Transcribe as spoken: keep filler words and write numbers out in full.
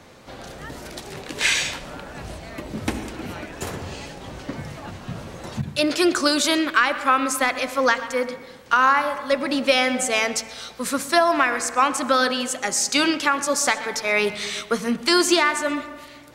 In conclusion, I promise that if elected, I, Liberty Van Zandt, will fulfill my responsibilities as Student Council Secretary with enthusiasm,